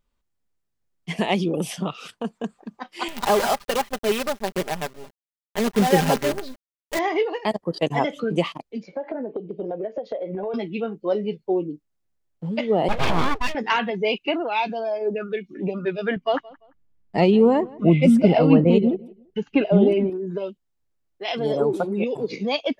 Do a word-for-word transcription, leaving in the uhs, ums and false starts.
أيوه صح. أو أكتر واحدة طيبة فهتبقى هبلة. أنا كنت لا لا ما الهبلة. كنت أيوه أنا كنت أنا الهبلة، كنت دي حقيقة. أنتِ فاكرة أنا كنت في المدرسة ش اللي هو نجيبة متولي الفولي. أيوه، أيوه. أنا قاعدة أذاكر وقاعدة جنب الف جنب باب الفصل. أيوه، باحب والديسك أوي الأولاني. الديسك إمم. الأولاني بالضبط. لأ ب يا لو فاكرة ويو وخناقة